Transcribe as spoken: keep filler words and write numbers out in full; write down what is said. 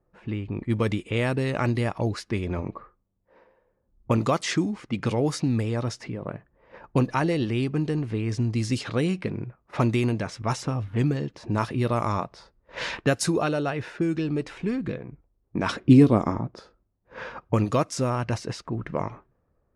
fliegen über die Erde an der Ausdehnung. Und Gott schuf die großen Meerestiere und alle lebenden Wesen, die sich regen, von denen das Wasser wimmelt nach ihrer Art. Dazu allerlei Vögel mit Flügeln, nach ihrer Art. Und Gott sah, dass es gut war.